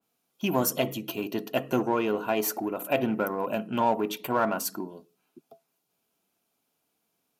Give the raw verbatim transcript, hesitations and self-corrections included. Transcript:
He was educated at the Royal High School of Edinburgh and Norwich Grammar School.